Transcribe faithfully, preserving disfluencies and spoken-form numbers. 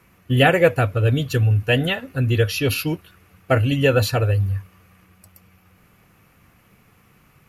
Llarga etapa de mitja muntanya en direcció sud per l'illa de Sardenya.